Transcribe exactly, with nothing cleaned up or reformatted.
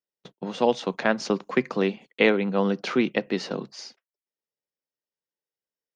was also cancelled quickly, airing only three episodes.